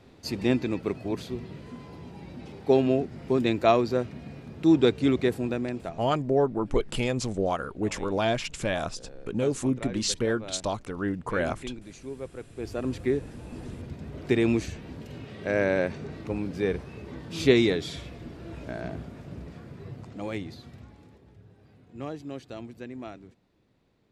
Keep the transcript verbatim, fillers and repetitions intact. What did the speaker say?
Acidente no percurso, como pondo em causa tudo aquilo que é fundamental. On board were put cans of water, which were lashed fast, but no food could be spared to stock the rude craft. De chuva para pensarmos que teremos, uh, como dizer, cheias. Uh, não é isso. Nós não estamos desanimados.